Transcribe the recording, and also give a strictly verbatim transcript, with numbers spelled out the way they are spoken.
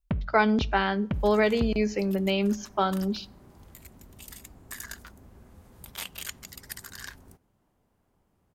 grunge band already using the name Sponge.